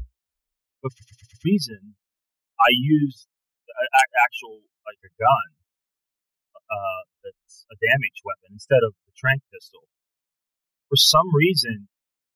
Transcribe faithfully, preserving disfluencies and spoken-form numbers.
But for some reason, I used an actual, like a gun, uh, that's a damage weapon instead of the tranq pistol. For some reason,